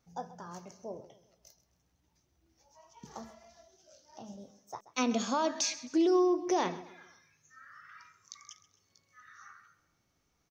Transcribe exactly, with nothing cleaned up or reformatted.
a cardboard of any size, and hot glue gun.